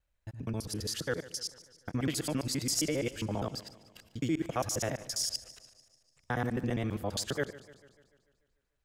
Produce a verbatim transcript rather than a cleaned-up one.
and in the name of Scripture.